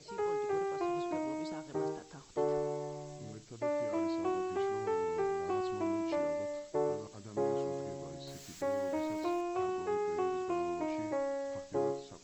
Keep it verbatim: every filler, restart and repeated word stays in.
პოლიტიკური პასუხისმგებლობის აღებას დათანხმდით. ერთადერთი არის ალბათ ის, რომ რაღაც მომენტში ალბათ ადამიანს უდგება ისეთი